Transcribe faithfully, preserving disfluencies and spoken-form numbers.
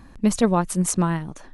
Mister Watson smiled.